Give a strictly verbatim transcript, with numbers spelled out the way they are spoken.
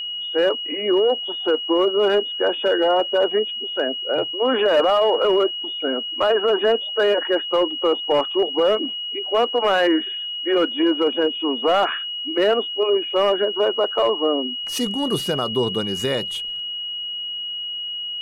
cento e outros setores a gente quer chegar até vinte por cento. É, no geral é oito por cento. Mas a gente tem a questão do transporte urbano, e quanto mais biodiesel a gente usar, menos poluição a gente vai estar causando. Segundo o senador Donizete,